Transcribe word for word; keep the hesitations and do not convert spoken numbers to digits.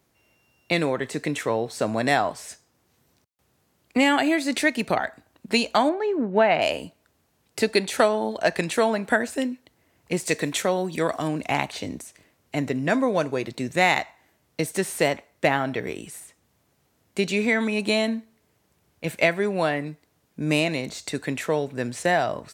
in order to control someone else. Now, here's the tricky part. The only way to control a controlling person is to control your own actions. And the number one way to do that is to set boundaries. Did you hear me again? If everyone managed to control themselves,